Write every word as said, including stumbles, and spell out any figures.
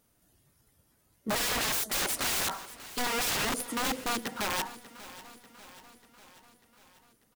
They were spaced out in lanes three feet apart.